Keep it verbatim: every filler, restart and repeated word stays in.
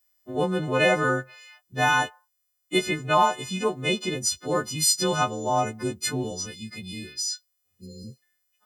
woman, whatever, that if you're not, if you don't make it in sports, you still have a lot of good tools that you can use. Mm-hmm.